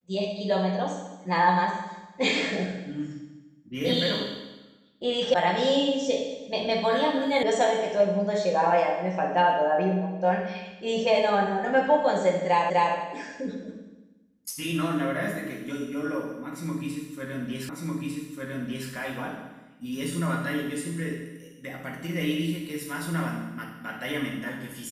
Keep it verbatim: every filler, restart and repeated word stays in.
diez kilómetros, nada más. Bien, y, pero... y dije, para mí, me, me ponía muy nerviosa ver que todo el mundo llegaba y a mí me faltaba todavía un montón. Y dije, no, no, no me puedo concentrar. Sí, no, la verdad es de que yo, yo lo máximo que hice fueron diez, máximo que hice fueron diez K igual. Y es una batalla, yo siempre, a partir de ahí dije que es más una batalla mental que física.